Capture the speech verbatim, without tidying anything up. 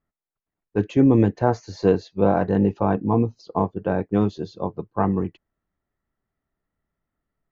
The tumor metastases were identified months after diagnosis of the primary tumor.